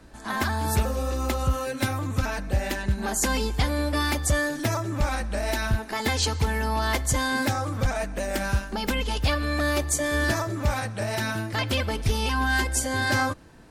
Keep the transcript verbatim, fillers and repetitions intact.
zo lamba daya na masoyi dan gata lamba daya kana shakurwata lamba daya mai burge yan mata lamba daya ka ɗeba kewata